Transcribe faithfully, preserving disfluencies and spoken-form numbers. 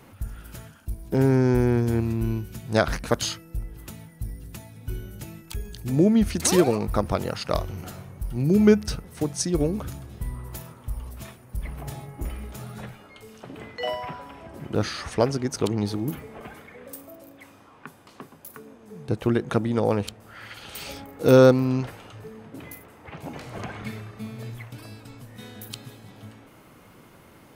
Ähm, ja, Quatsch. Mumifizierung Kampagne starten. Mumifizierung. Der Pflanze geht's, glaube ich, nicht so gut. Der Toilettenkabine auch nicht. Ähm.